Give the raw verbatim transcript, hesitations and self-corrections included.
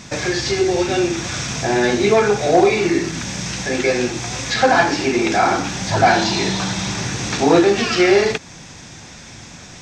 설씨부는 일월 오일 그러니까 첫 안식일입니다. 첫 안식일. 뭐든지 제